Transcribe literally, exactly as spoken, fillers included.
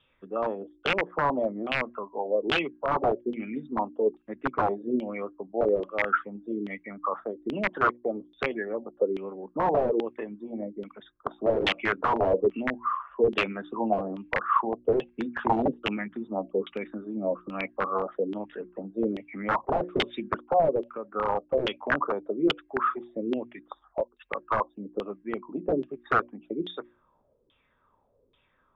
Daudz telefoniem, jā, tā kā var lejuppādēt viņu un izmantot ne tikai ziņojot par bojā gājušiem dzīvniekiem, kā šeit notriektiem ceļa, jā, bet arī varbūt novērotiem dzīvniekiem, kas, kas vairāk iet tālā, bet, nu, šodien mēs runājam par šo te īkšķu instrumentu izmantošanai ziņošanai par šiem notriektiem dzīvniekiem. Jā, priekšrocība ir tāda, ka tā ir konkrēta vieta, kur šis ir noticis. Faktiski tā tāds viņu tad viegli identificēt, viņš ir izsaka.